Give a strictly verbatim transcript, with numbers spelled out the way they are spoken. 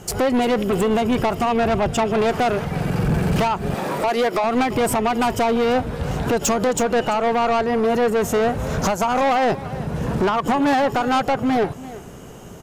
इस पर मेरी ज़िंदगी करता हूँ मेरे बच्चों को लेकर क्या। और ये गवर्नमेंट ये समझना चाहिए कि छोटे छोटे कारोबार वाले मेरे जैसे हज़ारों है, लाखों में है कर्नाटक में।